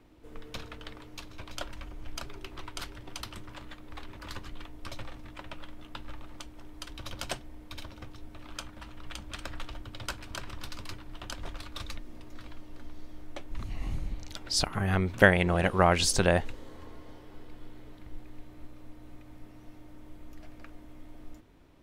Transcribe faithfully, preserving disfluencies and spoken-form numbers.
Sorry, I'm very annoyed at Rajas today.